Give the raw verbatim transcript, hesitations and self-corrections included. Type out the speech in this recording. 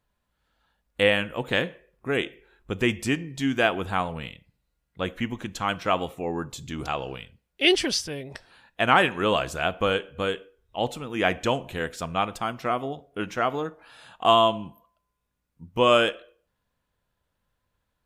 And okay, great. But they didn't do that with Halloween. Like, people could time travel forward to do Halloween. Interesting. And I didn't realize that, but but ultimately I don't care because I'm not a time travel or traveler. Um, but